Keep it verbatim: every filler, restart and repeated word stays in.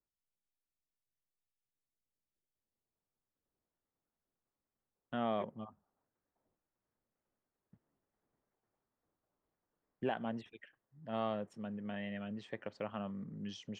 آه، آه. لأ ما عنديش فكرة. آه، ت ما عند ما يعني ما عنديش فكرة بصراحة، أنا مش مش